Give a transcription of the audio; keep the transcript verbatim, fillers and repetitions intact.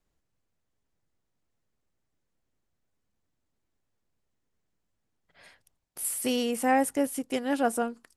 Sí, sabes que sí tienes razón.